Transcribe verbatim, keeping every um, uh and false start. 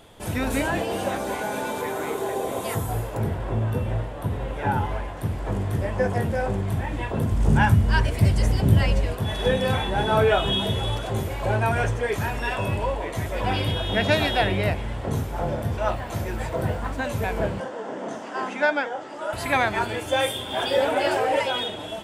Excuse me? Yeah. Center, center. Ma'am. Uh, if you could just look right here. Yeah, now you're. Yeah, now you're straight. Ma'am, ma'am. Yeah, sir, is there? Yeah. Sir, Shika, ma'am. Shika, ma'am.